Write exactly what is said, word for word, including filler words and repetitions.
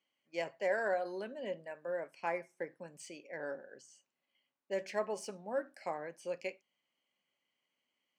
Yet there are a limited number of high-frequency errors. The troublesome word cards look at